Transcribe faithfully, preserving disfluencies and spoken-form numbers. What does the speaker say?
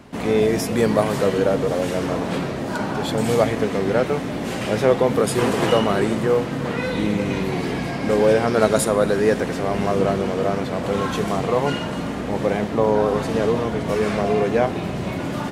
que es bien bajo el carbohidrato, la verdad, hermano. Entonces es muy bajito el carbohidrato. A veces lo compro así un poquito amarillo y lo voy dejando en la casa varios días hasta que se van madurando, madurando, se van poniendo un chin más rojo. Como por ejemplo, voy a enseñar uno que está bien maduro ya.